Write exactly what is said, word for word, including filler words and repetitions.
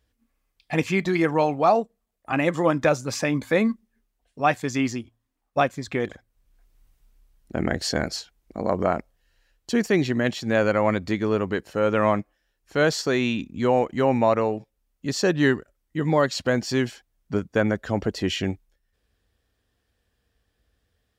And if you do your role well and everyone does the same thing, life is easy. Life is good. That makes sense. I love that. Two things you mentioned there that I want to dig a little bit further on. Firstly, your your model, you said you're, you're more expensive than the competition.